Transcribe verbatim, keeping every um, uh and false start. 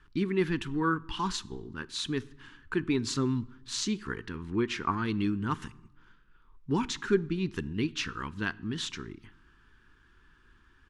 even if it were possible that Smith could be in some secret of which I knew nothing. What could be the nature of that mystery?